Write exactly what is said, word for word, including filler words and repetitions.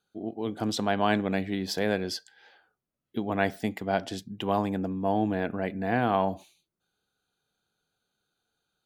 what comes to my mind when I hear you say that is when I think about just dwelling in the moment right now,